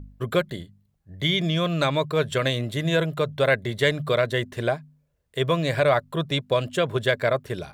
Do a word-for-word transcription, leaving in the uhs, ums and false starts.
ଦୁର୍ଗଟି D ନିଓନ ନାମକ ଜଣେ ଇଞ୍ଜିନିୟରଙ୍କ ଦ୍ୱାରା ଡିଜାଇନ୍ କରାଯାଇଥିଲା ଏବଂ ଏହାର ଆକୃତି ପଞ୍ଚଭୁଜାକାର ଥିଲା ।